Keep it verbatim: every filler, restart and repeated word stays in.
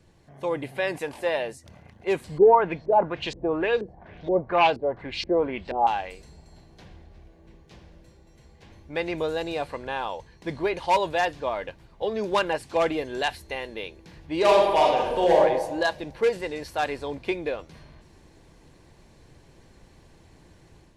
Thor defends and says, "If Gorr the God Butcher still lives, more gods are to surely die." Many millennia from now, the Great Hall of Asgard, only one Asgardian left standing. The All-Father Thor is left imprisoned inside his own kingdom.